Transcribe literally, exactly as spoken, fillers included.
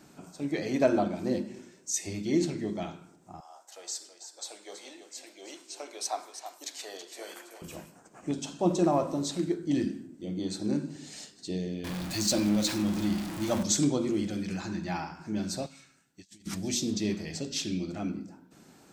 설교 A 단락 안에 세 개의 설교가 들어있습니다. 설교 일, 설교 이, 설교 삼 이렇게 되어 있는 거죠. 그래서 첫 번째 나왔던 설교 일 여기에서는 이제 대제장님과 장로들이 네가 무슨 권위로 이런 일을 하느냐 하면서 예수님이 누구신지에 대해서 질문을 합니다.